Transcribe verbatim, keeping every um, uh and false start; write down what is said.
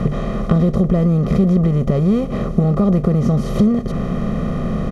un rétro-planning crédible et détaillé, ou encore des connaissances fines